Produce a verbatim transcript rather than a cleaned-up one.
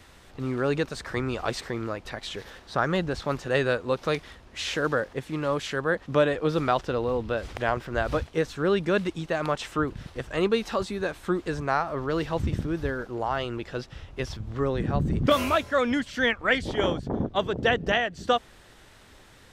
and you really get this creamy ice cream like texture. So I made this one today that looked like sherbet, if you know sherbet, but it was a melted a little bit down from that. But it's really good to eat that much fruit. If anybody tells you that fruit is not a really healthy food, they're lying, because it's really healthy. The micronutrient ratios of a dead dad stuff.